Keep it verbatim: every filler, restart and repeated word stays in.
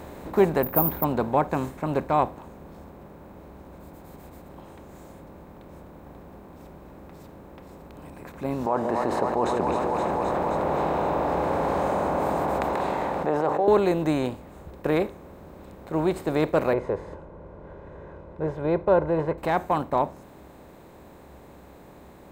liquid that comes from the bottom from the top I will explain what this is supposed to be. There is a hole in the tray through which the vapor rises. This vapor, there is a cap on top,